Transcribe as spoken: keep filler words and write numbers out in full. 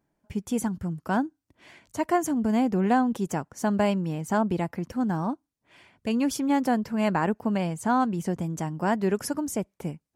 뷰티 상품권, 착한 성분의 놀라운 기적 썬바인미에서 미라클 토너, 백육십 년 전통의 마루코메에서 미소된장과 누룩소금 세트,